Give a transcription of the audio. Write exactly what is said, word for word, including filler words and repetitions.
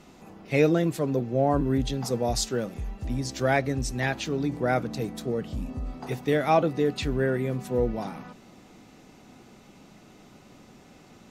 Hailing from the warm regions of Australia, these dragons naturally gravitate toward heat if they're out of their terrarium for a while.